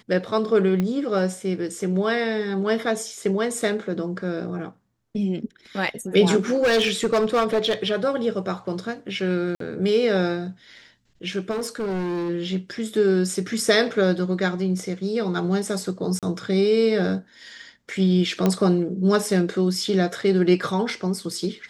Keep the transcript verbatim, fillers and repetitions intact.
Ben, prendre le livre, c'est, c'est moins, moins facile, c'est moins simple, donc euh, voilà. Mhm. Ouais, c'est Mais du ça. coup, ouais, je suis comme toi, en fait, j'a- j'adore lire par contre, hein. je, mais euh, je pense que j'ai plus de, c'est plus simple de regarder une série, on a moins à se concentrer. euh, puis je pense qu'on, moi, c'est un peu aussi l'attrait de l'écran, je pense aussi.